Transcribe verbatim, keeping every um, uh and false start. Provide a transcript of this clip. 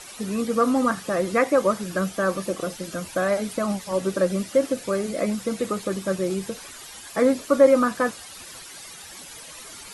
Seguinte, vamos marcar. Já que eu gosto de dançar, você gosta de dançar, isso é um hobby pra gente, sempre foi, a gente sempre gostou de fazer isso. A gente poderia marcar